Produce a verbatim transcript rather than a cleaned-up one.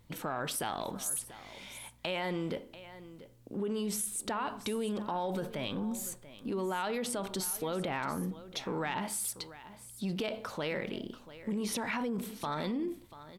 for ourselves. And when you stop doing all the things, you allow yourself to slow down, to rest, you get clarity. When you start having fun,